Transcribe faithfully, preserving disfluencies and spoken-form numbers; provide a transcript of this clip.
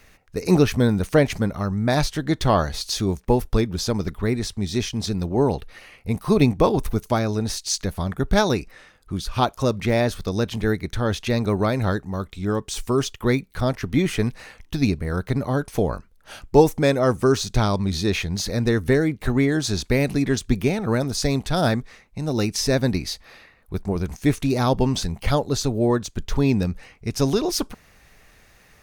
The Englishman and the Frenchman are master guitarists who have both played with some of the greatest musicians in the world, including both with violinist Stefan Grappelli, whose Hot Club Jazz with the legendary guitarist Django Reinhardt marked Europe's first great contribution to the American art form. Both men are versatile musicians, and their varied careers as bandleaders began around the same time in the late seventies. With more than fifty albums and countless awards between them, it's a little surprising